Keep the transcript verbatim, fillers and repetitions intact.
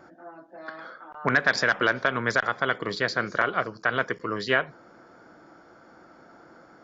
Una tercera planta només agafa la crugia central adoptant la tipologia